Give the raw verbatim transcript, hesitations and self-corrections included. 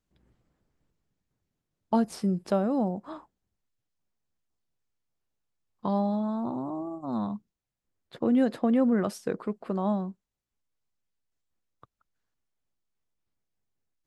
아, 진짜요? 아, 전혀, 전혀 몰랐어요. 그렇구나.